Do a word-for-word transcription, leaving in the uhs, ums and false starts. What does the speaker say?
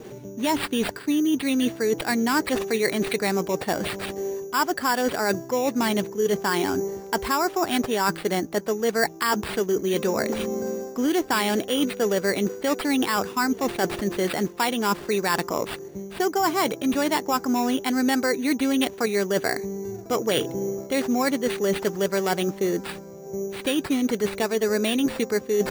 Yes, these creamy, dreamy fruits are not just for your Instagrammable toasts. Avocados are a gold mine of glutathione, a powerful antioxidant that the liver absolutely adores. Glutathione aids the liver in filtering out harmful substances and fighting off free radicals. So go ahead, enjoy that guacamole, and remember, you're doing it for your liver. But wait, there's more to this list of liver-loving foods. Stay tuned to discover the remaining superfoods